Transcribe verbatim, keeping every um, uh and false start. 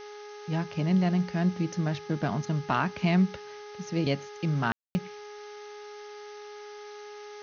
ja, kennenlernen könnt, wie zum Beispiel bei unserem Barcamp, das wir jetzt im Mai